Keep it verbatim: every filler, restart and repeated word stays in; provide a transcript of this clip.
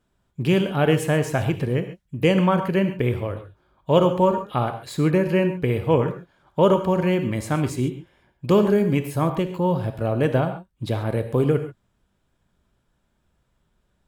ᱜᱮᱞᱟᱨᱮᱥᱟᱭ ᱥᱟᱹᱦᱤᱛ ᱨᱮ ᱰᱮᱱᱢᱟᱨᱠ ᱨᱮᱱ ᱯᱮ ᱦᱚᱲ ᱚᱨᱚᱯᱚᱨ ᱟᱨ ᱥᱩᱭᱰᱮᱱ ᱨᱮᱱ ᱯᱮ ᱦᱚᱲ ᱚᱨᱚᱯᱚᱨ ᱨᱮ ᱢᱮᱥᱟᱢᱤᱥᱤ ᱫᱚᱞᱨᱮ ᱢᱤᱫ ᱥᱟᱣᱛᱮ ᱠᱚ ᱦᱮᱯᱨᱟᱣ ᱞᱮᱫᱟ, ᱡᱟᱦᱟᱸᱨᱮ ᱯᱳᱭᱞᱳ